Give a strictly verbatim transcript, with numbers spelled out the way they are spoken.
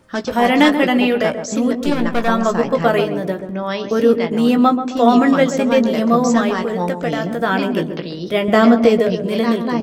ഭരണഘടനയുടെ നൂറ്റി ഒൻപതാം വകുപ്പ് പറയുന്നത് ഒരു നിയമം കോമൺവെൽത്തിന്റെ നിയമവുമായി പൊരുത്തപ്പെടാത്തതാണെങ്കിൽ രണ്ടാമത്തേത് നിലനിൽക്കും.